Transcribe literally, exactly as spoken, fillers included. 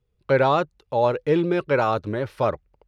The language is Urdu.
قراءت اور علم قراءت میں فرق